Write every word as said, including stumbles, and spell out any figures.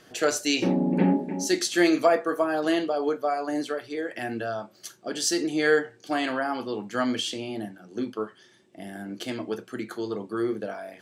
Trusty six-string Viper violin by Wood Violins right here, and uh, I was just sitting here playing around with a little drum machine and a looper, and came up with a pretty cool little groove that I